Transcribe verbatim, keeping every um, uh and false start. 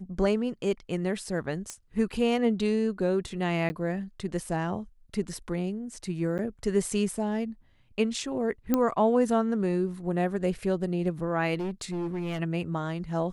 blaming it in their servants, who can and do go to Niagara, to the south, to the Springs, to Europe, to the seaside, in short, who are always on the move whenever they feel the need of variety to reanimate mind, health,